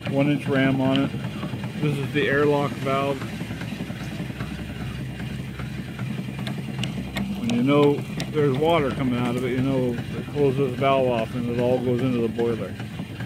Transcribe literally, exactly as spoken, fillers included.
one inch ram on it. This is the airlock valve. When you know there's water coming out of it, you know it closes the valve off and it all goes into the boiler.